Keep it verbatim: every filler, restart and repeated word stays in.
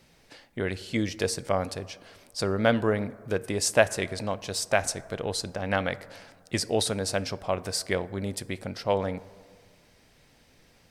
you're at a huge disadvantage. So remembering that the aesthetic is not just static, but also dynamic, is also an essential part of the skill. We need to be controlling